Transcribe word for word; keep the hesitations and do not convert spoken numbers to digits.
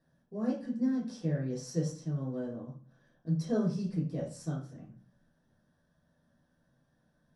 Why could not Carrie assist him a little, until he could get something?